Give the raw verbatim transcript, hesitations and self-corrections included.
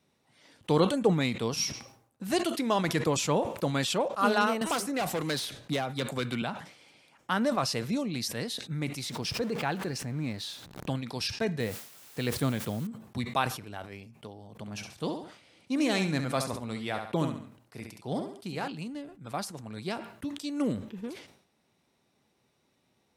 Το Rotten Tomatoes δεν το τιμάμε και τόσο το μέσο, mm, αλλά yeah, μας δίνει αφορμές για, για κουβεντούλα. Ανέβασε δύο λίστες με τις είκοσι πέντε καλύτερες ταινίες των είκοσι πέντε τελευταίων ετών, που υπάρχει δηλαδή το, το μέσο αυτό. Η μία είναι με βάση τη βαθμολογία των κριτικών και η άλλη είναι με βάση τη βαθμολογία του κοινού. Mm-hmm.